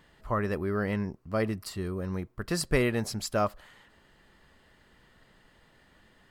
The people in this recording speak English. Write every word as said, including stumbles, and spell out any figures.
party that we were invited to, and we participated in some stuff.